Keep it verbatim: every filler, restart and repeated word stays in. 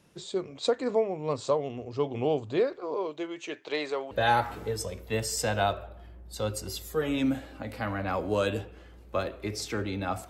Esse- será que eles vão lançar um, um jogo novo dele ou o The Witcher três é o... Back is like this setup. So it's this frame. I kind of ran out wood, but it's sturdy enough.